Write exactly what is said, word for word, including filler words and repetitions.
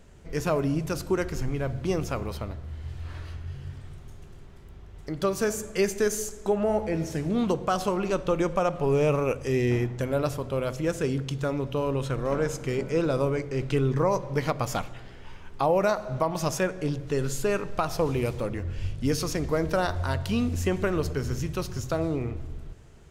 Esa orillita oscura que se mira bien sabrosona. Entonces este es como el segundo paso obligatorio para poder eh, tener las fotografías e ir quitando todos los errores que el Adobe, eh, que el RAW deja pasar. Ahora vamos a hacer el tercer paso obligatorio, y eso se encuentra aquí, siempre en los pececitos que están